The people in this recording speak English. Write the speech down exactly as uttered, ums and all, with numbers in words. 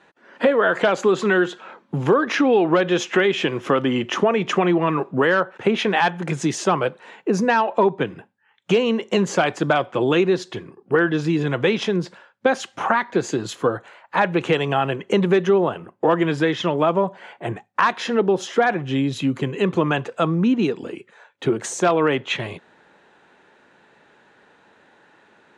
Hey, Rarecast listeners. Virtual registration for the twenty twenty-one Rare Patient Advocacy Summit is now open. Gain insights about the latest in rare disease innovations, best practices for advocating on an individual and organizational level, and actionable strategies you can implement immediately to accelerate change.